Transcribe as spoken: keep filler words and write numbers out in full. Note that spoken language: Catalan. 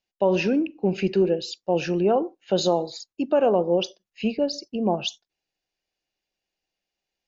Pel juny, confitures; pel juliol, fesols, i per a l'agost, figues i most.